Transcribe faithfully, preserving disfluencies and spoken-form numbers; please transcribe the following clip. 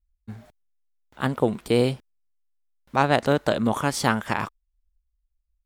Anh cũng chê. Ba mẹ tôi tới một khách sạn khác.